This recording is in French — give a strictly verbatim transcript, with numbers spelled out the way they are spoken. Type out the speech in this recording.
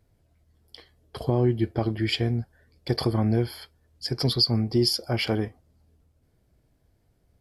trois rue du Parc du Chêne, quatre-vingt-neuf, sept cent soixante-dix à Challex